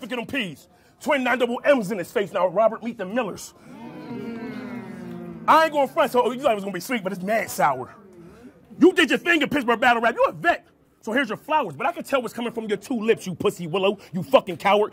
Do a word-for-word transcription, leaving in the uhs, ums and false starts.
Look at them P's. twenty-nine double M's in his face. Now, Robert, meet the Millers. Mm. I ain't going to front, so you thought it was going to be sweet, but it's mad sour. You did your thing in Pittsburgh battle rap. You're a vet. So here's your flowers. But I can tell what's coming from your two lips, you pussy willow, you fucking coward.